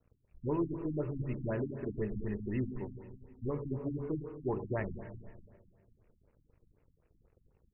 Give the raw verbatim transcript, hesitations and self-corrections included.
Uno de los temas musicales presentes en este disco son compuestos por Yanni.